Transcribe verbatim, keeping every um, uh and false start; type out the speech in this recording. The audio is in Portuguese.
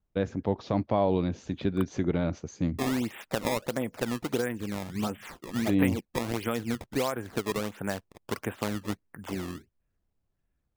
Parece um pouco São Paulo nesse sentido de segurança, assim. Isso, oh, também, porque é muito grande, né? Mas, mas tem, tem regiões muito piores de segurança, né? Por questões de, de